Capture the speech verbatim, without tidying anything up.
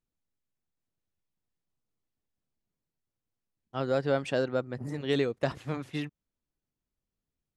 انا دلوقتي بقى مش قادر بقى، بنزين غلي وبتاع فمفيش.